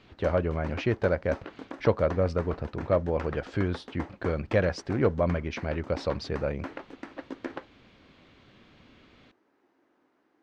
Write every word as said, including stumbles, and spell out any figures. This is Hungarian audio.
a hagyományos ételeket, sokat gazdagodhatunk abból, hogy a főztjükön keresztül jobban megismerjük a szomszédaink.